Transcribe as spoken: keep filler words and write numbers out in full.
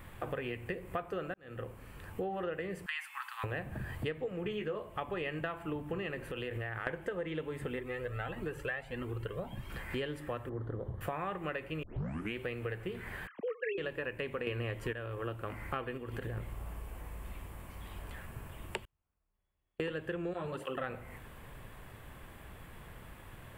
அப்புறம் எட்டு பத்து வந்தால் நின்றோம். ஒவ்வொரு தடையும் ஸ்பேஸ் கொடுத்துக்கோங்க. எப்போ முடியுதோ அப்போ எண்ட் ஆஃப் லூப்புன்னு எனக்கு சொல்லிடுங்க. அடுத்த வரியில் போய் சொல்லிருங்கிறதுனால இந்த ஸ்லாஷ் என்ன கொடுத்துருக்கோம், எல்ஸ் பார்த்து கொடுத்துருக்கோம். ஃபார் மடக்கின் விதியை பயன்படுத்தி இலக்க இரட்டைப்படை எண்ணை அச்சிட விளக்கம் அப்படின்னு கொடுத்துருக்காங்க. இதில் திரும்பவும் அவங்க சொல்கிறாங்க,